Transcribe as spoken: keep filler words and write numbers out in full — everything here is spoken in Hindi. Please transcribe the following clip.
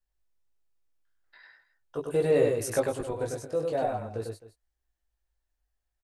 तो फिर इसका कुछ वो कर सकते हो क्या मतलब?